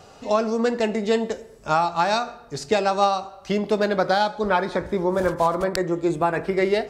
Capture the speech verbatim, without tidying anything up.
All women contingent आया। इसके अलावा थीम तो मैंने बताया आपको, नारी शक्ति वुमेन एम्पावरमेंट है जो कि इस बार रखी गई है।